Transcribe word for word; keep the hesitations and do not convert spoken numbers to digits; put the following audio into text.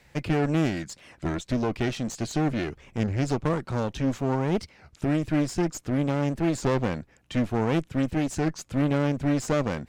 care needs. There's two locations to serve you. In Hazel Park, call two four eight, three three six, three nine three seven, two four eight, three three six, three nine three seven.